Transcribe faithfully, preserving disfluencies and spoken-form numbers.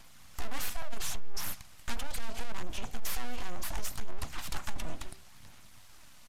The resolutions, Edward A. Galangi and Surrey Hills as themed after Edward.